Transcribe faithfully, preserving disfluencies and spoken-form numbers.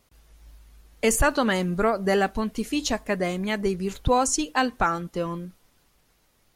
È stato membro della Pontificia Accademia dei Virtuosi al Pantheon.